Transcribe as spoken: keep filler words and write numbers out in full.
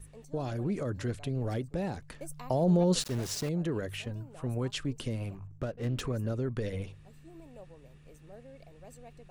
Why, we are drifting right back, almost in the same direction from which we came, but into another bay.